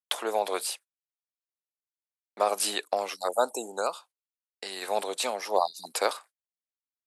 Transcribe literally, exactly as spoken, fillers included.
le vendredi. Mardi, on joue à vingt et une heures et vendredi, on joue à vingt heures.